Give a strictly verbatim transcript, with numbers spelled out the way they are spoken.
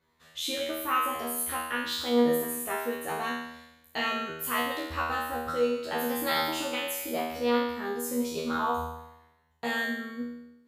schwierige Phase hat, dass es gerade anstrengend ist, dass es dafür jetzt aber ähm, Zeit mit dem Papa verbringt. Also dass man einfach schon ganz viel erklären kann. Das finde ich eben auch ähm,